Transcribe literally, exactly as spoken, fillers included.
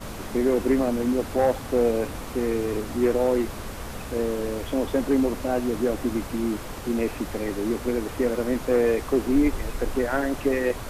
Scrivevo prima nel mio post eh, che gli eroi eh, sono sempre immortali agli occhi di chi in essi crede. Io credo che sia veramente così, perché anche